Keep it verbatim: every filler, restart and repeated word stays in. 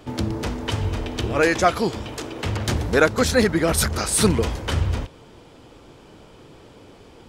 तुम्हारा ये चाकू मेरा कुछ नहीं बिगाड़ सकता, सुन लो।